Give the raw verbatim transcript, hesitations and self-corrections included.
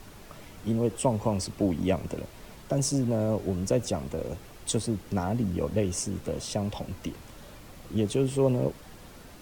因为状况是不一样的了。但是呢，我们在讲的就是哪里有类似的相同点，也就是说呢，